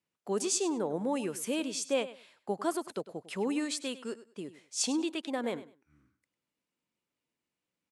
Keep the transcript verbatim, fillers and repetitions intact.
ご自身の思いを整理してご家族とこう共有していくっていう心理的な面。